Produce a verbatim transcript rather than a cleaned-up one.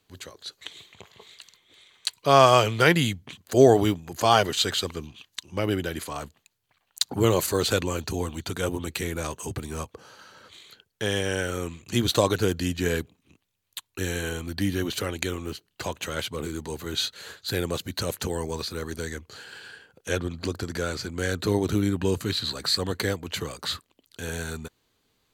with trucks. Uh, ninety-four, we five or six something, maybe ninety-five. We went on our first headline tour, and we took Edwin McCain out opening up. And he was talking to a D J, and the D J was trying to get him to talk trash about Hit Hootie Blowfish, saying it must be tough touring with us and everything. And Edwin looked at the guy and said, man, tour with Hootie the Blowfish is like summer camp with trucks. And